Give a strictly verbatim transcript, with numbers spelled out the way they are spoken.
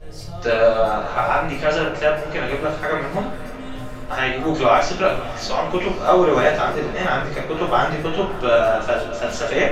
انت عندي كذا كتاب ممكن اجيب لك حاجه منهم هيجيبوك لو عايز تقرا سواء كتب او روايات. عندي الاثنين، عندي ككتب، عندي كتب فلسفيه